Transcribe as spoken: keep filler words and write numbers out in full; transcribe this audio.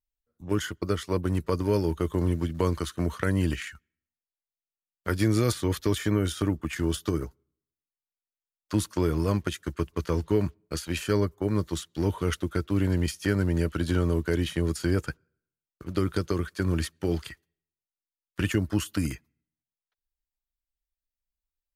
Больше подошла бы не подвалу, а какому-нибудь банковскому хранилищу. Один засов толщиной с руку чего стоил. Тусклая лампочка под потолком освещала комнату с плохо оштукатуренными стенами неопределенного коричневого цвета, вдоль которых тянулись полки. Причем пустые.